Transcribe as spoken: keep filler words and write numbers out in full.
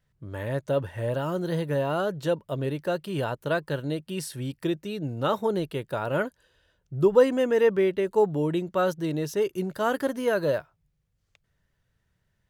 मैं तब हैरान रह गया जब अमेरिका की यात्रा करने की स्वीकृति न होने के कारण दुबई में मेरे बेटे को बोर्डिंग पास देने से इनकार कर दिया गया।